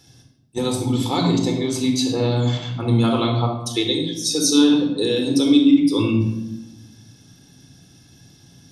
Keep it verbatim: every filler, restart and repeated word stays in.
Ja, das ist 'ne gute Frage. Ich denke, das liegt, äh, an dem jahrelang harten Training, das jetzt, äh, äh, hinter mir liegt und